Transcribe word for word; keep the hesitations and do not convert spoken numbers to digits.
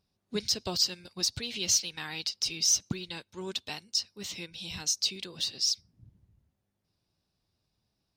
Winterbottom was previously married to Sabrina Broadbent, with whom he has two daughters.